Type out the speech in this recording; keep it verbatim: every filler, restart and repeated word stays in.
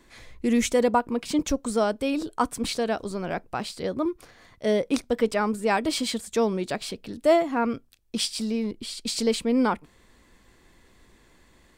Yürüyüşlere bakmak için çok uzağa değil, altmışlara uzanarak başlayalım. Ee, ilk bakacağımız yerde şaşırtıcı olmayacak şekilde hem işçiliği, iş, işçileşmenin art